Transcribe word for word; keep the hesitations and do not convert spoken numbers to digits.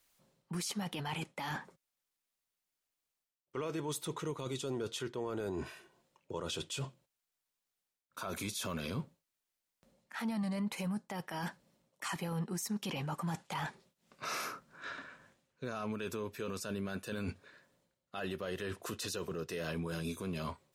무심하게 말했다. 블라디보스토크로 가기 전 며칠 동안은 뭘 하셨죠? 가기 전에요? 한현우는 되묻다가 가벼운 웃음기를 머금었다. 아무래도 변호사님한테는 알리바이를 구체적으로 대할 모양이군요.